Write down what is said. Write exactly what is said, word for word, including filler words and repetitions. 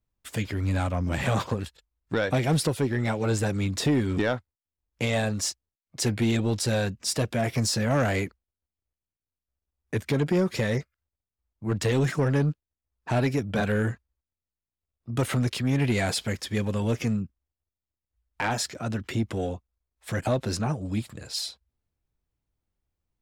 figuring it out on my own. Right. Like I'm still figuring out what does that mean too. Yeah. And to be able to step back and say, all right, it's going to be okay. We're daily learning how to get better. But from the community aspect, to be able to look and ask other people for help is not weakness.